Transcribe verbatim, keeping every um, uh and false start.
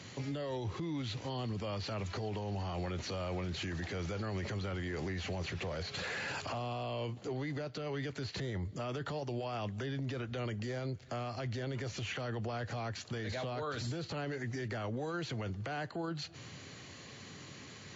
know who's on with us out of cold Omaha when it's uh, when it's you, because that normally comes out of you at least once or twice. Uh, we got uh, we got this team. Uh, they're called the Wild. They didn't get it done again. Uh, again against the Chicago Blackhawks. They, they got sucked. Worse. This time it, it got worse. It went backwards.